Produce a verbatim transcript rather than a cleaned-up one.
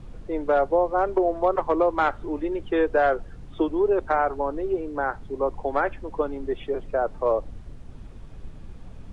و واقعا به عنوان حالا مسئولینی که در صدور پروانه این محصولات کمک میکنیم به شرکت ها